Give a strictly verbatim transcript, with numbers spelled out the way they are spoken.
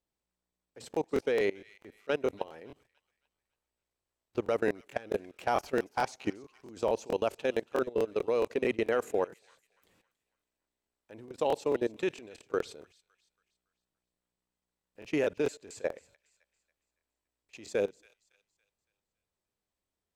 I spoke with a, a friend of mine, the Reverend Canon Catherine Askew, who's also a lieutenant colonel in the Royal Canadian Air Force, and who is also an Indigenous person. And she had this to say. She said,